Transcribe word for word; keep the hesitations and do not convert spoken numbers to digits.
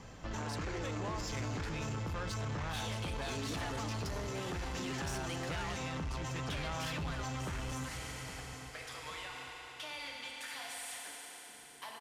There's a pretty big loss here between first and last. That's you have Galleon two fifty-nine.